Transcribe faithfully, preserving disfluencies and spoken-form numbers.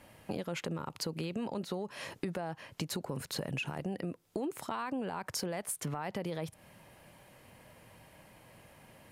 ihre Stimme abzugeben und so über die Zukunft zu entscheiden. Im Umfragen lag zuletzt weiter die Rechts